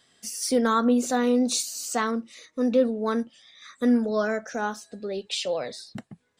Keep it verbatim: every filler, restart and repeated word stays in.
Tsunami sirens sounded once more across the bleak shores.